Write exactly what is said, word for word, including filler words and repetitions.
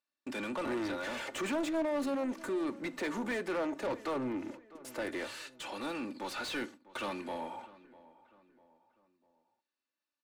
되는 건 아니잖아요. 음. 조정식 아나운서는 그 밑에 후배들한테 어떤 스타일이야? 저는 뭐 사실 그런 뭐